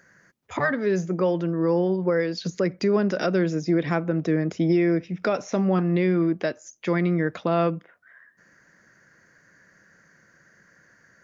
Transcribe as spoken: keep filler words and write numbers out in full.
part of it is the golden rule, where it's just like, do unto others as you would have them do unto you. If you've got someone new that's joining your club,